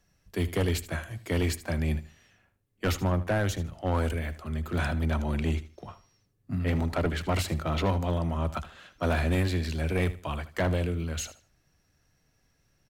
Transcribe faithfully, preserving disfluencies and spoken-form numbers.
kelistä, kelistä, niin jos mä oon täysin oireeton, niin kyllähän minä voin liikkua. Mm. Ei mun tarvitsisi varsinkaan sohvalla maata. Mä lähden ensin sille reippaalle kävelylle, jossa